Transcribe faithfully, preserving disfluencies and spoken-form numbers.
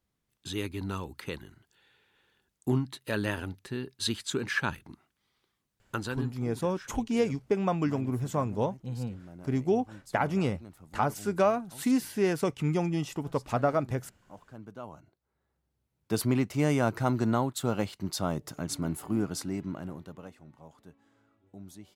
sehr genau kennen. Und er lernte, sich zu entscheiden. 돈 중에서 초기에 육백만 불 정도로 회수한 거, 그리고 나중에 다스가 스위스에서 김경준 씨로부터 받아간 백... Das Militärjahr kam genau zur rechten Zeit, als mein früheres Leben eine Unterbrechung brauchte, um sich